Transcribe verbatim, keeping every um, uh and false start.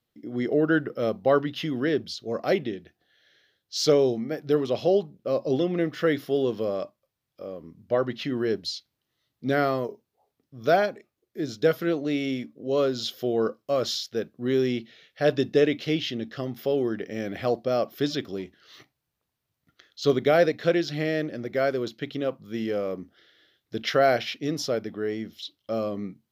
we ordered uh, barbecue ribs, or I did. So there was a whole uh, aluminum tray full of uh, um, barbecue ribs. Now, that is definitely was for us that really had the dedication to come forward and help out physically. So the guy that cut his hand and the guy that was picking up the um, the trash inside the graves, um,